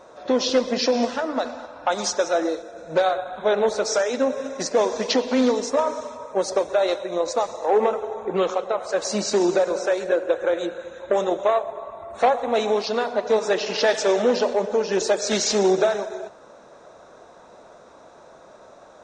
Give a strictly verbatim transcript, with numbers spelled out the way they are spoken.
То, с чем пришел Мухаммад, они сказали, да, повернулся к Саиду и сказал, ты что, принял ислам? Он сказал, да, я принял ислам. Умар ибн аль-Хаттаб со всей силы ударил Саида до крови. Он упал. Фатима, его жена, хотела защищать своего мужа, он тоже ее со всей силы ударил.